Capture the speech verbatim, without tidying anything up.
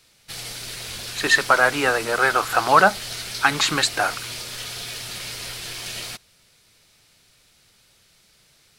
Se separaria de Guerrero Zamora anys més tard.